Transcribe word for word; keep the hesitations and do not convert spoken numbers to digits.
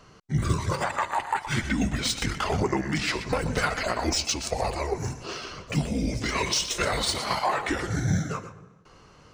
Du bist gekommen, um mich und mein Werk herauszufordern. Du wirst versagen.